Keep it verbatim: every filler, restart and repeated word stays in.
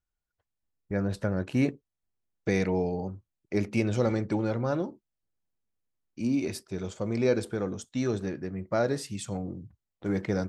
ya no están aquí, pero él tiene solamente un hermano y este, los familiares, pero los tíos de, de mi padre sí son, todavía quedan